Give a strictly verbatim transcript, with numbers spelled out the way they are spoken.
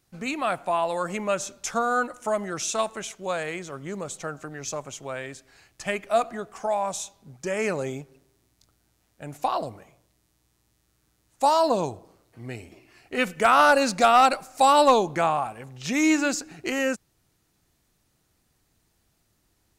be my follower, he must turn from your selfish ways, or you must turn from your selfish ways, take up your cross daily, and follow me. Follow me. If God is God, follow God. If Jesus is